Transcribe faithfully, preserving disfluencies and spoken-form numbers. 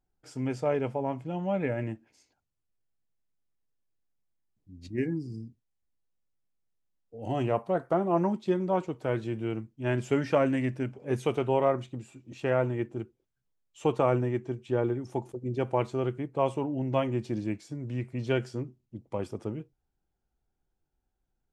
kısım vesaire falan filan var ya hani ciğerin oha, yaprak ben Arnavut ciğerini daha çok tercih ediyorum. Yani sövüş haline getirip et sote doğrarmış gibi sü- şey haline getirip sote haline getirip ciğerleri ufak ufak ince parçalara kıyıp daha sonra undan geçireceksin. Bir yıkayacaksın ilk başta tabii.